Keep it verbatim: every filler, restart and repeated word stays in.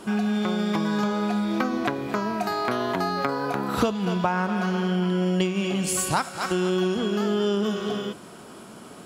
khâm ban ni sắc tư